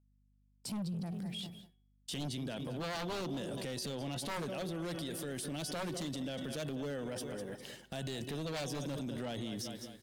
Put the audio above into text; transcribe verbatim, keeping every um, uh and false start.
Changing diapers. Changing diapers. Well, I will admit, okay, so when I started, I was a rookie at first. When I started changing diapers, I had to wear a respirator. I did, because otherwise there's nothing but dry heaves.